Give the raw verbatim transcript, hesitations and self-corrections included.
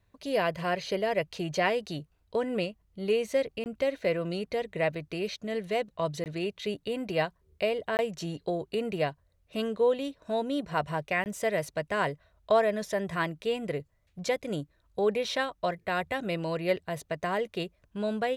की आधारशिला रखी जाएगी, उनमें laser interferometer gravitational wave observatory India L I ji O India, Hingoli Homi Bhabha cancer अस्पताल और अनुसंधान केंद्र, जतनी, ओडिशा और टाटा मेमोरियल अस्पताल के मुंबई